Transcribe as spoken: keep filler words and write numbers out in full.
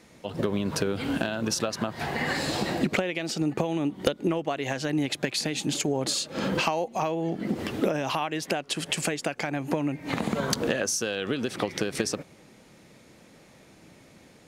Going into uh, this last map. You played against an opponent that nobody has any expectations towards. How how uh, hard is that to, to face that kind of opponent? Yeah, it's uh, really difficult to face up.